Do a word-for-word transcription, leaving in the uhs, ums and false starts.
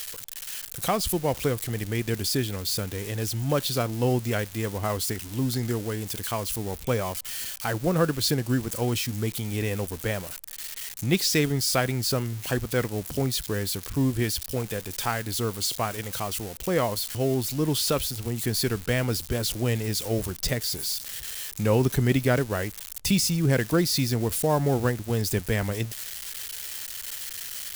The College Football Playoff Committee made their decision on Sunday, and as much as I loathe the idea of Ohio State losing their way into the College Football Playoff, I one hundred percent agree with O S U making it in over Bama. Nick Saban citing some hypothetical point spreads to prove his point that the Tide deserve a spot in the College Football Playoffs holds little substance when you consider Bama's best win is over Texas. No, the committee got it right. T C U had a great season with far more ranked wins than Bama. It